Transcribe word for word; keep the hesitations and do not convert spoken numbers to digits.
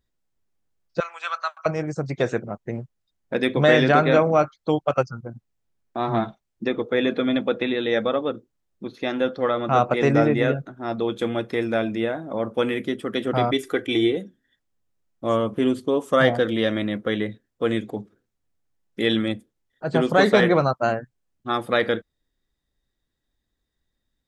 चल मुझे बता पनीर की सब्जी कैसे बनाते हैं। अ, देखो मैं पहले तो जान क्या। जाऊंगा तो पता चल जाए। हाँ हाँ। देखो पहले तो मैंने पतीली लिया बराबर। उसके अंदर थोड़ा हाँ मतलब तेल पतीली डाल ले दिया। लिया। हाँ, दो चम्मच तेल डाल दिया और पनीर के छोटे छोटे हाँ। पीस कट लिए। और फिर उसको फ्राई हाँ। कर लिया मैंने पहले, पनीर को तेल में। अच्छा फिर उसको फ्राई करके साइड। बनाता है। हाँ, फ्राई कर।